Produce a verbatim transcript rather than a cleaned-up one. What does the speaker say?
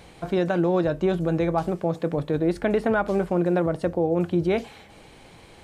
काफ़ी ज़्यादा लो हो जाती है उस बंदे के पास में पहुँचते पहुँचते। तो इस कंडीशन में आप अपने फ़ोन के अंदर व्हाट्सएप को ऑन कीजिए।